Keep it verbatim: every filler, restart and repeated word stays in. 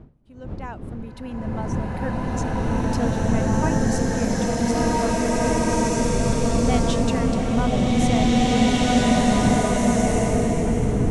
He looked out from between the muslin curtains until he had quite disappeared towards the door. Then she turned to her mother and said,